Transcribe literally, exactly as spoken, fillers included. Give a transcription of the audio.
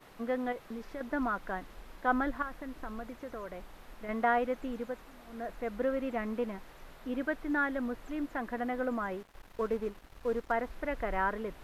അംഗങ്ങൾ നിശബ്ദമാക്കാൻ കമൽഹാസൻ സമ്മതിച്ചതോടെ രണ്ടായിരത്തി ഇരുപത്തി മൂന്ന് ഫെബ്രുവരി രണ്ടിന് ഇരുപത്തിനാല് മുസ്ലിം സംഘടനകളുമായി ഒടുവിൽ ഒരു പരസ്പര കരാറിലെത്തി.